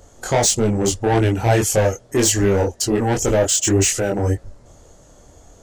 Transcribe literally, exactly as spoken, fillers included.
Kosman was born in Haifa, Israel, to an Orthodox Jewish family.